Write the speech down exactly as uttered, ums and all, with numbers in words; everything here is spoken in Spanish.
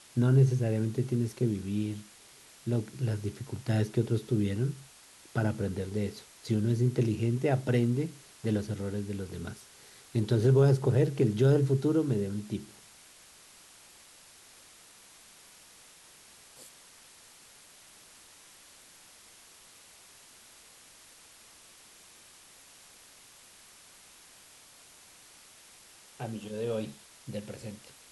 No necesariamente tienes que vivir lo- las dificultades que otros tuvieron para aprender de eso. Si uno es inteligente, aprende de los errores de los demás. Entonces voy a escoger que el yo del futuro me dé un tip. A mi yo de hoy, del presente.